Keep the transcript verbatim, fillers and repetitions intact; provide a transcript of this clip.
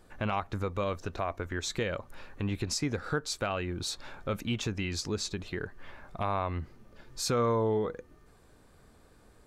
an octave above the top of your scale. And you can see the hertz values of each of these listed here. Um, so